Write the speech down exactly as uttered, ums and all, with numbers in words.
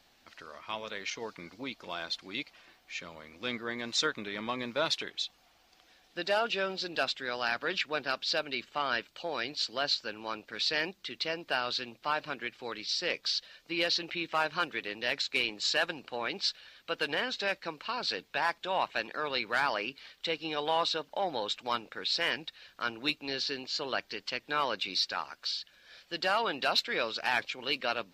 after a holiday-shortened week last week, showing lingering uncertainty among investors. The Dow Jones Industrial Average went up seventy-five points, less than one percent, to ten thousand five hundred forty-six. The S and P five hundred index gained seven points, but the NASDAQ Composite backed off an early rally, taking a loss of almost one percent on weakness in selected technology stocks. The Dow Industrials actually got a